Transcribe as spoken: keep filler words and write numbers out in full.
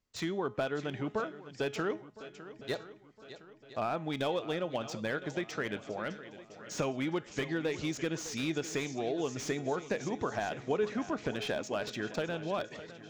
two are better than Hooper? Is that true? Yep. Um, we know Atlanta wants him there because they traded for him. So we would figure that he's going to see the same role and the same work that Hooper had. What did Hooper finish as last year? Tight end what?